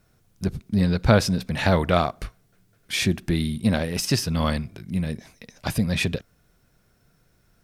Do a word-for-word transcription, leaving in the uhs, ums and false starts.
the you know the person that's been held up should be, you know, it's just annoying. You know, I think they should